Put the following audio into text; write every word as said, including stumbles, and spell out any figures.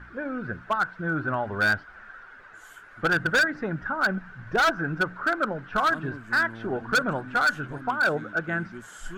News and Fox News and all the rest. But at the very same time, dozens of criminal charges, actual criminal charges, were filed against